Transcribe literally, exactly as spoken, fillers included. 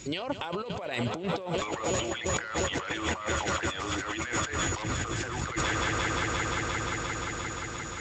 Señor, hablo para En Punto. Obra pública y varios más compañeros de gabinete. Vamos a hacer un